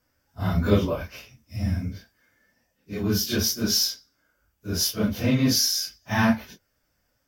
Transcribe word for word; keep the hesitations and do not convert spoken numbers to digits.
um, good luck. And it was just this, this spontaneous act